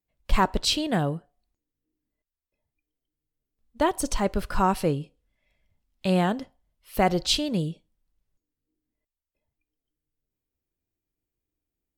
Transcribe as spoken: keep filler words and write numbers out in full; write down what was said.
Cappuccino. That's a type of coffee. And fettuccine.